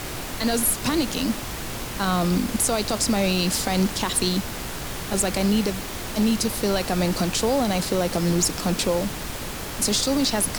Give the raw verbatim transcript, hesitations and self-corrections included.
And I was panicking. Um, so I talked to my friend Kathy. I was like, I need a, I need to feel like I'm in control, and I feel like I'm losing control. So she told me she has a